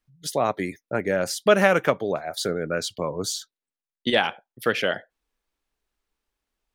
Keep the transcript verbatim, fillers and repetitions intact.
sloppy, I guess, but had a couple laughs in it, I suppose. Yeah, for sure.